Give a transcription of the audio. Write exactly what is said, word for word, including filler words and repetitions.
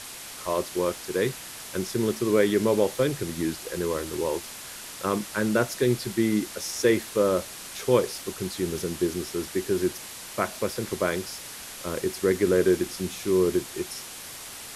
cards work today, and similar to the way your mobile phone can be used anywhere in the world. Um, and that's going to be a safer choice for consumers and businesses because it's backed by central banks, uh, it's regulated, it's insured, it, it's